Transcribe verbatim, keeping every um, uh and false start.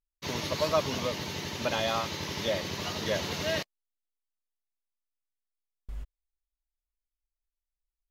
को सफलतापूर्वक बनाया जाए। जय